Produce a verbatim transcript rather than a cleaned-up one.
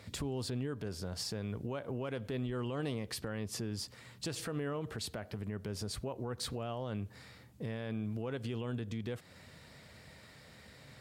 tools in your business, and what, what have been your learning experiences just from your own perspective in your business? What works well, and and what have you learned to do different?